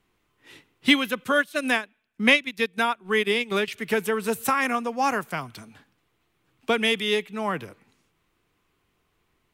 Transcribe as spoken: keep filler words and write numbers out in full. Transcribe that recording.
He was a person that maybe did not read English because there was a sign on the water fountain, but maybe ignored it.